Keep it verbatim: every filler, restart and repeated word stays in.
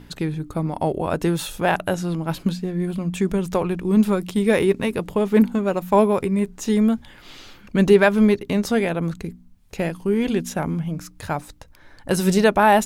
Måske hvis vi kommer over, og det er jo svært, altså som Rasmus siger, vi er jo sådan nogle typer, der står lidt udenfor og kigger ind, ikke, og prøver at finde ud af, hvad der foregår inde i teamet. Men det er i hvert fald mit indtryk, at der måske kan ryge lidt sammenhængskraft. Altså fordi der bare er